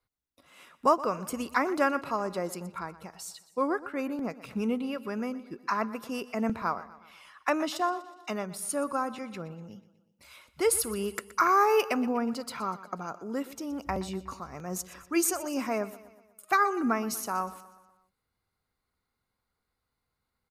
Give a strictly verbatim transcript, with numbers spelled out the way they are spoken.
Welcome to the I'm Done Apologizing podcast, where we're creating a community of women who advocate and empower. I'm Michelle, and I'm so glad you're joining me. This week, I am going to talk about lifting as you climb, as recently I have found myself